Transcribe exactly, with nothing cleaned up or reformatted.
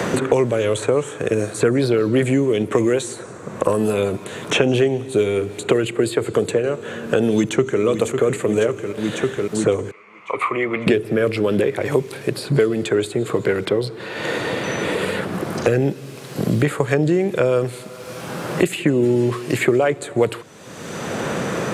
all by ourselves. Uh, there is a review in progress on uh, changing the storage policy of a container, and we took a lot we of code from there. We took a, so hopefully we'll get merged one day, I hope. It's very interesting for operators. And before ending, uh, if you if you liked what